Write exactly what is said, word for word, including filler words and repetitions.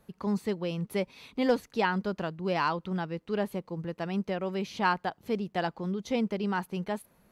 conseguenze. Nello schianto tra due auto una vettura si è completamente rovesciata, ferita la conducente rimasta incastrata